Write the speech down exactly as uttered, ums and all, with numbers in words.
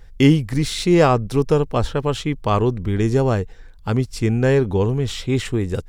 এই গ্রীষ্মে আর্দ্রতার পাশাপাশি পারদ বেড়ে যাওয়ায় আমি চেন্নাইয়ের গরমে শেষ হয়ে যাচ্ছি।